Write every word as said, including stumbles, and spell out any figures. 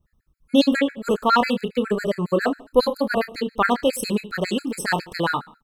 நீங்கள் ஒரு காரை விட்டு விடுவதன் மூலம் போக்குவரத்தில் பணத்தை சேமிப்பதையும் விசாரிக்கலாம்.